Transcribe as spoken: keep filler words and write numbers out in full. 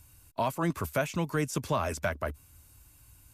Offering professional-grade supplies backed by